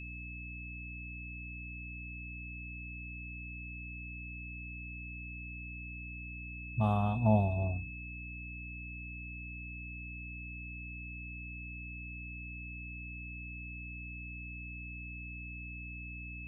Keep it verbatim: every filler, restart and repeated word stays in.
아, 어, 어.